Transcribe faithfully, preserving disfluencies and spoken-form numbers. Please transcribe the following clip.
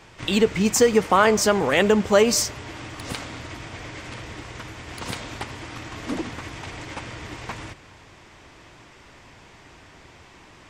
Eat a pizza you find some random place?